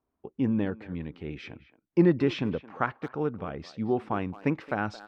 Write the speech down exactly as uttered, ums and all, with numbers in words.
in their communication. In addition to practical advice, you will find Think Fast,